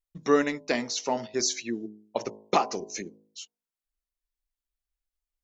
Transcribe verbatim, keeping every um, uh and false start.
burning tanks from his view of the battlefield.